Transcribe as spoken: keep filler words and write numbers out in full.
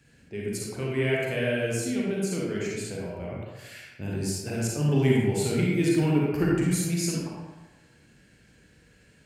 David Sokoviak has, you know, been so gracious to help out. That is that is unbelievable. So he is going to produce me some